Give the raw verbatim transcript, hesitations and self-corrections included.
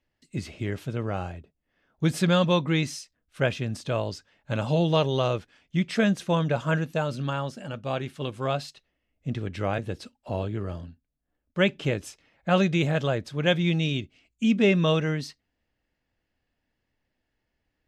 is here for the ride. With some elbow grease, fresh installs, and a whole lot of love, you transformed one hundred thousand miles and a body full of rust into a drive that's all your own. Brake kits, L E D headlights, whatever you need, eBay Motors